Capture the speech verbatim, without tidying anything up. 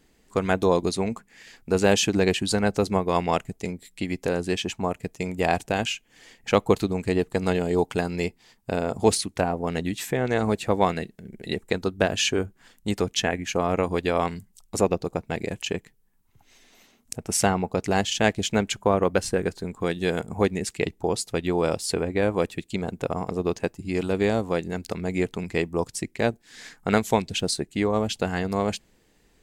akkor már dolgozunk, de az elsődleges üzenet az maga a marketing kivitelezés és marketing gyártás, és akkor tudunk egyébként nagyon jók lenni uh, hosszú távon egy ügyfélnél, hogyha van egy, egyébként ott belső nyitottság is arra, hogy a, az adatokat megértsék. Tehát a számokat lássák, és nem csak arról beszélgetünk, hogy uh, hogy néz ki egy poszt, vagy jó-e a szövege, vagy hogy kiment az adott heti hírlevél, vagy nem tudom, megírtunk egy blogcikket, hanem fontos az, hogy ki olvasta, hányan olvasta,